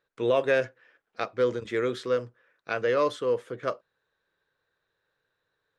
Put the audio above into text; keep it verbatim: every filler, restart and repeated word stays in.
blogger at Building Jerusalem, and I also forgot